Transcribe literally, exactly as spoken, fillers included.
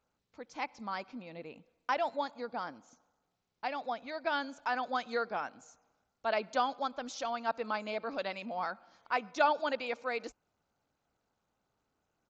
Protect my community. I don't want your guns. I don't want your guns. I don't want your guns. But I don't want them showing up in my neighborhood anymore. I don't want to be afraid to